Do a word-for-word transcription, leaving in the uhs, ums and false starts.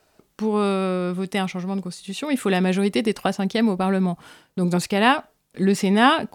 pour euh, voter un changement de constitution, il faut la majorité des trois cinquièmes au Parlement. Donc dans ce cas-là, le Sénat